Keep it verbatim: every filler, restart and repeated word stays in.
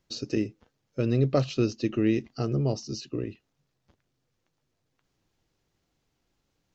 University, earning a bachelor's degree and a master's degree.